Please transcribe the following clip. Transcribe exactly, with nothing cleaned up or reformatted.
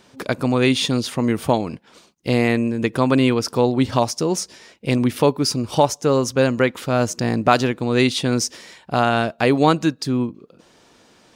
accommodations from your phone. And the company was called We Hostels, and we focus on hostels, bed and breakfast, and budget accommodations. Uh, I wanted to